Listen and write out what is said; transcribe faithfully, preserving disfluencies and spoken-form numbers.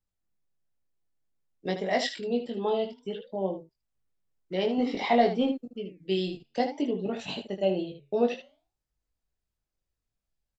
ما تبقاش كمية المية كتير خالص، لأن في الحالة دي انت بيتكتل وبيروح في حتة تانية ومش